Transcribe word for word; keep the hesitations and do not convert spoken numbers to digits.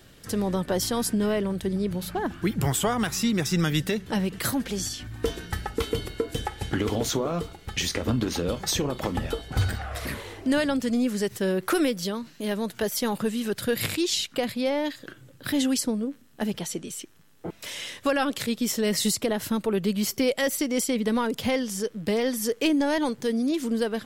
D'impatience, Noël Antonini, bonsoir. Oui, bonsoir, merci, merci de m'inviter. Avec grand plaisir. Le Grand Soir, jusqu'à vingt-deux heures sur La Première. Noël Antonini, vous êtes comédien et avant de passer en revue votre riche carrière, réjouissons-nous avec A C D C. Voilà un cri qui se laisse jusqu'à la fin pour le déguster. A C D C évidemment avec Hells Bells. Et Noël Antonini, vous nous avez